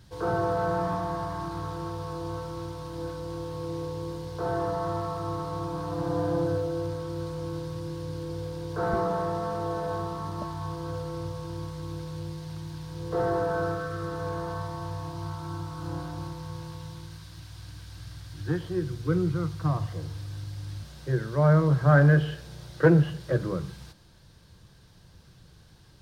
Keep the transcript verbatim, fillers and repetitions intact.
This is Windsor Castle. His Royal Highness Prince Edward.